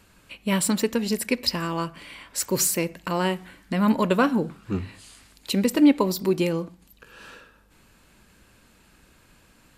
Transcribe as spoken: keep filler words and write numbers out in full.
Já jsem si to vždycky přála zkusit, ale nemám odvahu. Hmm. Čím byste mě povzbudil?